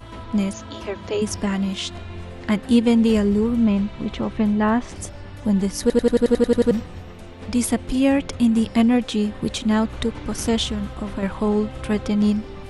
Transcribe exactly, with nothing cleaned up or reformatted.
her face vanished, and even the allurement which often lasts when the swift disappeared in the energy which now took possession of her whole threatening